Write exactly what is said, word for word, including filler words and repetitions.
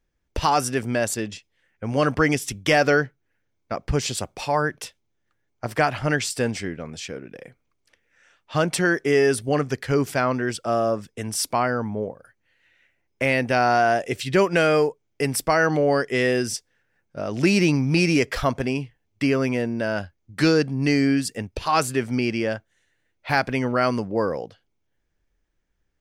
positive message and want to bring us together, not push us apart, I've got Hunter Stensrud on the show today. Hunter is one of the co-founders of Inspire More. And uh, if you don't know, Inspire More is a leading media company dealing in uh, good news and positive media happening around the world.